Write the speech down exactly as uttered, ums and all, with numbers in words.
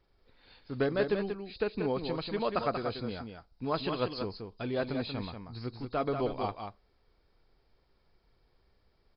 ובאמת אלו שתי תנועות שמשלימות אחת את השנייה. תנועה של רצו, עליית הנשמה, דבקותה בבוראה.